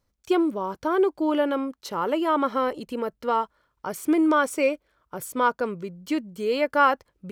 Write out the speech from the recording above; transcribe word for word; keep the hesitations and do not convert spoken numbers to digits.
नित्यं वातानुकूलनं चालयामः इति मत्वा अस्मिन् मासे अस्माकं विद्युद्देयकात्